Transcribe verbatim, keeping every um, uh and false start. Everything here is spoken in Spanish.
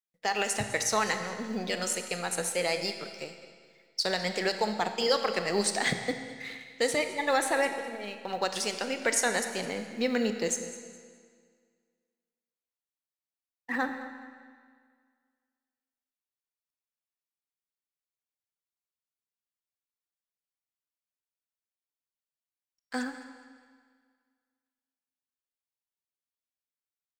darle a esta persona, ¿no? Yo no sé qué más hacer allí porque solamente lo he compartido porque me gusta. Entonces ya lo vas a ver, eh, como cuatrocientos mil personas tiene. Bien bonito eso. Ajá. Ajá.